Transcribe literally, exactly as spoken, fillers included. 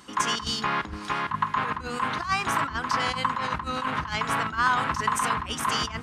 Baboon climbs the mountain, baboon climbs the mountain, so hasty and